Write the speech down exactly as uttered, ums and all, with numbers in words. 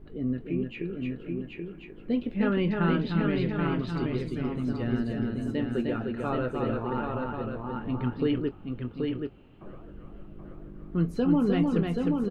in the future, in the future. Think of how many times you may have promised to get something done and simply got caught up in life and completely, and completely. When someone makes a